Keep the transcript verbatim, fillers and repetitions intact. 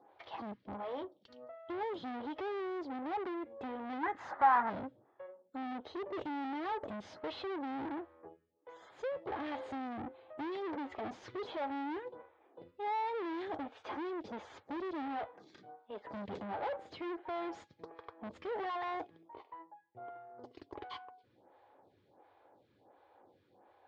Carefully. And here he goes. Remember, do not swallow. You keep it in your mouth and swish it around. Super awesome. And he's going to swish it around. And now it's time to spit it out. It's going to be Owlette's turn first. Let's go, Owlette.